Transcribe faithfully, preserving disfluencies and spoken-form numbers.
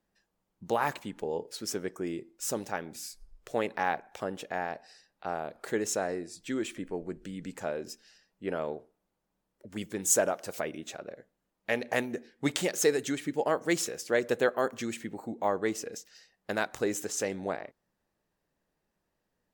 Black people specifically sometimes point at, punch at, uh, criticize Jewish people would be because, you know, we've been set up to fight each other. And and we can't say that Jewish people aren't racist, right? That there aren't Jewish people who are racist. And that plays the same way.